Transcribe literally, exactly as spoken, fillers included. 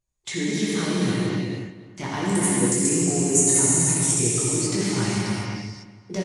Tödliche Feinde. Der eingeführte Limbo ist vermutlich der größte Feind.